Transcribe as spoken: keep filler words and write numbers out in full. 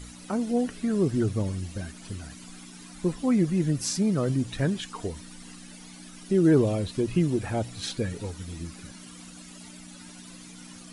I won't hear of your going back tonight, before you've even seen our new tennis court. He realized that he would have to stay over the weekend.